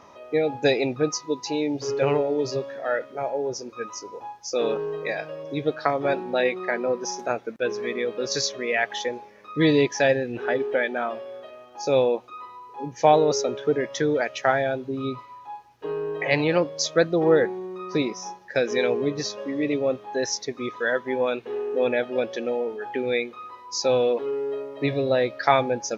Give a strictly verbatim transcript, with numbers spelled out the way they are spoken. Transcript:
you know, the invincible teams don't always look, are not always invincible. So yeah, leave a comment, like, I know this is not the best video, but it's just a reaction. Really excited and hyped right now. So follow us on Twitter too at Tryon League, and you know, spread the word, please, because you know, we just we really want this to be for everyone. We want everyone to know what we're doing. So leave a like, comment, subscribe.